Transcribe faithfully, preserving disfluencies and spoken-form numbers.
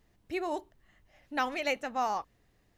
พี่บุ๊กน้องมีอะไรจะบอก